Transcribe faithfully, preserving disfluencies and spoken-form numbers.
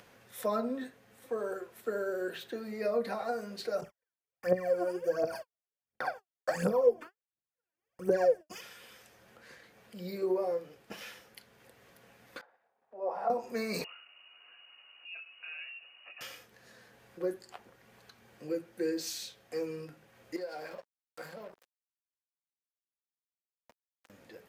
fund for for studio time and stuff. And uh, I hope that you um, will help me with with this, and yeah, I hope. I hope.